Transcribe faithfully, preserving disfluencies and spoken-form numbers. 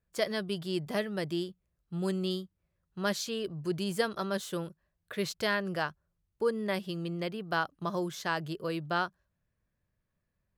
ꯆꯠꯅꯕꯤꯒꯤ ꯙꯔꯃꯗꯤ ꯃꯨꯅꯤ, ꯃꯁꯤ ꯕꯨꯗꯙꯤꯖꯝ ꯑꯃꯁꯨꯡ ꯈ꯭ꯔꯤꯁꯇ꯭ꯌꯥꯟꯒ ꯄꯨꯟꯅ ꯍꯤꯡꯃꯤꯟꯅꯔꯤꯕ ꯃꯍꯧꯁꯥꯒꯤ ꯑꯣꯏꯕ